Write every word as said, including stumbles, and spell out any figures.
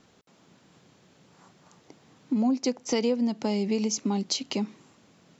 мультик царевны появились мальчики